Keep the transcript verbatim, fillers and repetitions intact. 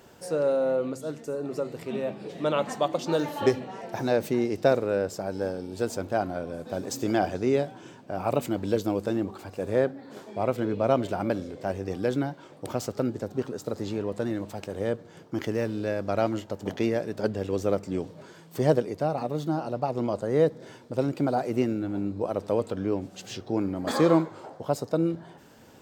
مسألة إنه وزارة الداخلية منعت سبعة عشر ألف. احنا في إطار الجلسة نتاعنا تاع الاستماع هذه عرفنا باللجنة الوطنية لمكافحة الإرهاب وعرفنا ببرامج العمل تاع هذه اللجنة وخاصة بتطبيق الاستراتيجية الوطنية لمكافحة الإرهاب من خلال برامج تطبيقية اللي تعدها الوزارات اليوم. في هذا الإطار عرجنا على بعض المعطيات مثلا كما العائدين من بؤر التوتر اليوم باش يكون مصيرهم وخاصة